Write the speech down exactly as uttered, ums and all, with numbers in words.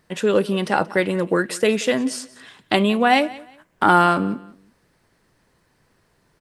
actually looking into upgrading the workstations anyway. Um,